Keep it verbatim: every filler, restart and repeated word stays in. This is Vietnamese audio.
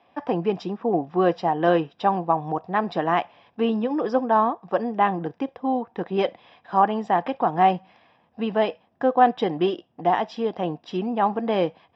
Các thành viên chính phủ vừa trả lời trong vòng một năm trở lại vì những nội dung đó vẫn đang được tiếp thu, thực hiện, khó đánh giá kết quả ngay. Vì vậy, cơ quan chuẩn bị đã chia thành chín nhóm vấn đề